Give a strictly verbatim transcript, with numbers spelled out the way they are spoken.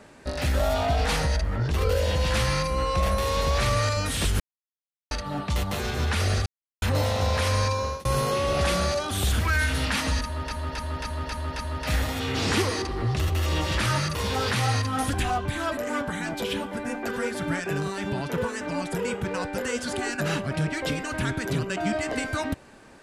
Or do your genotype and tell that you didn't leave from